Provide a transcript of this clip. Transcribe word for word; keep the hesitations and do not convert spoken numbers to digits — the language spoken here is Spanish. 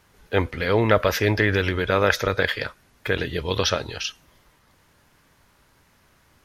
Empleó una paciente y deliberada estrategia, que le llevó dos años.